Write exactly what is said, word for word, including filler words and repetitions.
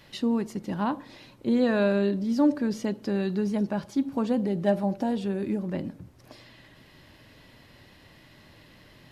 chaud, et cetera. Et euh, disons que cette deuxième partie projette d'être davantage urbaine.